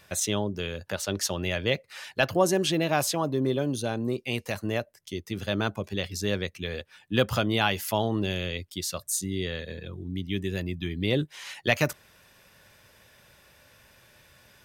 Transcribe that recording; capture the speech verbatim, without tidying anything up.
de personnes qui sont nées avec. La troisième génération en deux mille un nous a amené Internet, qui a été vraiment popularisé avec le, le premier iPhone euh, qui est sorti euh, au milieu des années deux mille. La quatrième